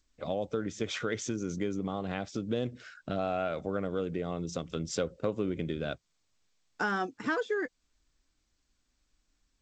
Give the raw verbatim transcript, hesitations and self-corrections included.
all thirty-six races as good as the mile and a half has been, uh, we're going to really be on to something. So hopefully we can do that. Um, how's your,